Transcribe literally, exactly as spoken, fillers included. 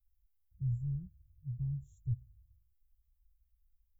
Verbashte.